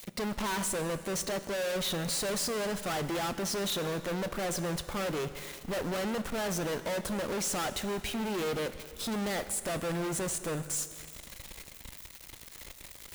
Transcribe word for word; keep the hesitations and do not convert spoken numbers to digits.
In passing that this declaration so solidified the opposition within the President's party that when the President ultimately sought to repudiate it, he met stubborn resistance.